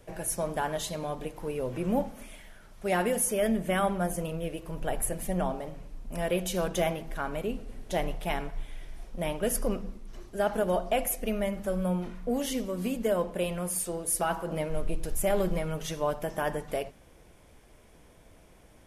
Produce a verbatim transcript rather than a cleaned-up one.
ka svom današnjem obliku i obimu, pojavio se jedan veoma zanimljiv i kompleksan fenomen. Reč je o Jenny kameri, Jenny cam na engleskom, zapravo eksperimentalnom uživo video prenosu svakodnevnog i to celodnevnog života tada tek